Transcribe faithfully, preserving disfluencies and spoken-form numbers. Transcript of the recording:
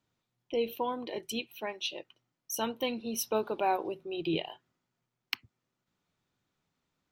They formed a deep friendship, something he spoke about with media.